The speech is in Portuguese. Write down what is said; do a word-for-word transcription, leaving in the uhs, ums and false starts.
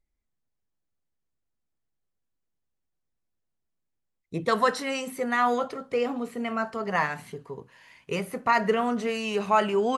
Então, vou te ensinar outro termo cinematográfico. Esse padrão de Hollywood.